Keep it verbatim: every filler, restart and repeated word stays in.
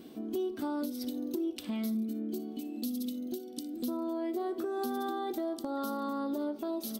because we can. For the good of all of us,